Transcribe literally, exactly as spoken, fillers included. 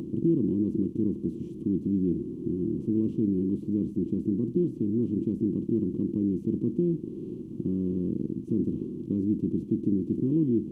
Партнером у нас маркировка существует в виде э, соглашения о государственном частном партнерстве. Нашим частным партнером компания СРПТ, э, Центр развития перспективных технологий.